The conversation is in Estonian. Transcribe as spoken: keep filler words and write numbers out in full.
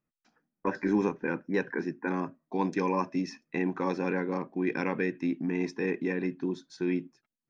Laskesuusatajad jätkasid täna Kontiolahtis M K-sarjaga, kui ära peeti meeste jälitussõit.